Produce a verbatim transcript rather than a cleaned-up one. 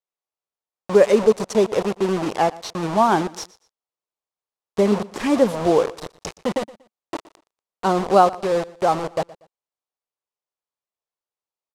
we're able to take everything we actually want, then we're kind of bored. um, well, you're done with that.